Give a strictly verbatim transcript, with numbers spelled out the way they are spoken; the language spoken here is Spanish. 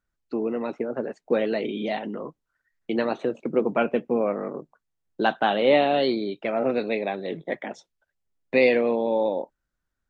tú nada más ibas a la escuela y ya, ¿no? Y nada más tienes que preocuparte por la tarea y qué vas a hacer de grande, si acaso. Pero